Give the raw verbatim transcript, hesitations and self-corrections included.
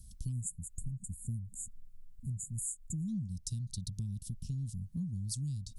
The place was plenty French, and she was strongly tempted to buy it for Clover or Rose Red.